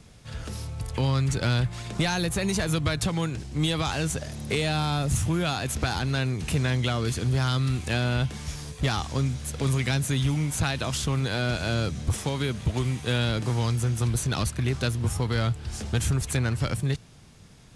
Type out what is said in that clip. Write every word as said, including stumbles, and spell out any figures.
Und äh, ja, letztendlich, also bei Tom und mir war alles eher früher als bei anderen Kindern, glaube ich. Und wir haben äh, ja und unsere ganze Jugendzeit auch schon, äh, äh, bevor wir berühmt äh, geworden sind, so ein bisschen ausgelebt. Also bevor wir mit fünfzehn dann veröffentlicht